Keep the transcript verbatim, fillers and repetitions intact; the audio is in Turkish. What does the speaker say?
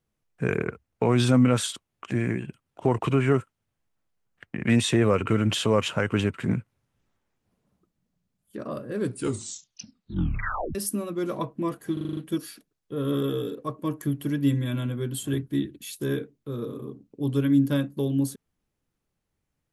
E, O yüzden biraz e, korkutucu bir şey var, görüntüsü var Hayko Cepkin'in. Ya evet, ya Esna'nın böyle akmar kültür e, akmar kültürü diyeyim, yani hani böyle sürekli işte e, o dönem internetli olması